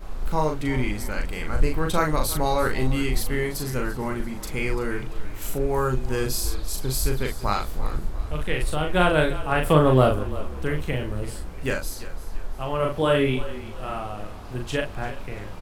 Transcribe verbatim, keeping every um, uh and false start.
Call of Duty is that game. I think we're talking about smaller indie experiences that are going to be tailored for this specific platform. Okay, so I've got an iPhone eleven, three cameras. Yes. I want to play uh, the Jetpack game.